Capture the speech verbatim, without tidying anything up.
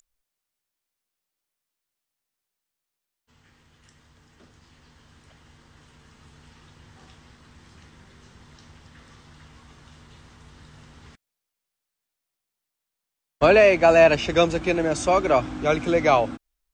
Olha aí, galera, chegamos aqui na minha sogra, ó, e olha que legal.